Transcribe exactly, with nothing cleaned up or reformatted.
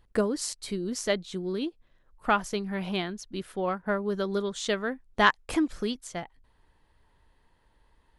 Ghosts too, said Julie, crossing her hands before her with a little shiver. That completes it.